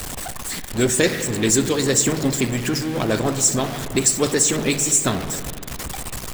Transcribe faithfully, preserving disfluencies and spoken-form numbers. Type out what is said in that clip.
De fait, les autorisations contribuent toujours à l'agrandissement d'exploitations existantes.